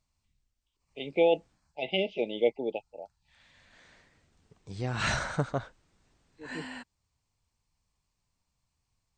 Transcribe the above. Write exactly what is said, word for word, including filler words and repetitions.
勉強大変ですよね、医学部だったら。いやー